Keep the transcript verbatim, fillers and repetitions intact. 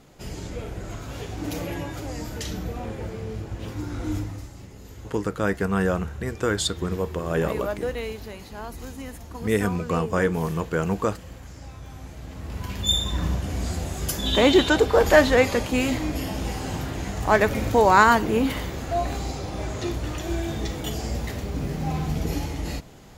Lopulta kaiken ajan, niin töissä kuin vapaa-ajallakin. Miehen mukaan vaimo on nopea nukahtaa. Tem de tudo quanto é jeito aqui. Olha com poá ali.